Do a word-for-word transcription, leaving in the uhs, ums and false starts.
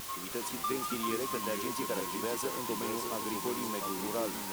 Activități de închiriere, către agenții care activează în domeniul agricol, mediul rural.